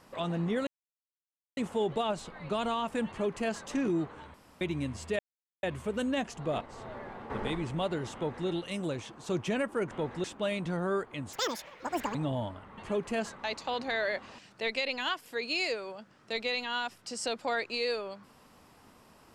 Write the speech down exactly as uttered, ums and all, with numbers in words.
on the nearly full bus got off in protest too, waiting instead for the next bus. The baby's mother spoke little English, so Jennifer explained to her in Spanish what was going on. Protest. I told her, they're getting off for you. They're getting off to support you.